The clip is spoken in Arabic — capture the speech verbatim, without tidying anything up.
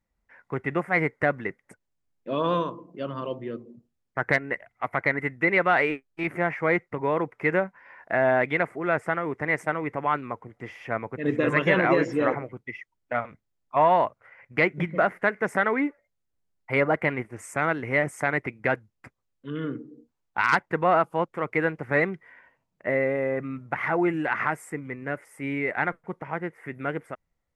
كنت دفعة التابلت. اه يا نهار ابيض. فكان فكانت الدنيا بقى ايه إيه فيها شوية تجارب كده. آه، جينا في اولى ثانوي وتانية ثانوي، طبعا ما كنتش ما كانت كنتش بذاكر درمغانه دي يا قوي بصراحة، ما زياد. كنتش مهتم. اه. جاي- جيت بقى في ثالثة ثانوي. هي بقى كانت السنة اللي هي سنة الجد. امم. قعدت بقى فترة كده، انت فاهم. آم، بحاول احسن من نفسي. انا كنت حاطط في دماغي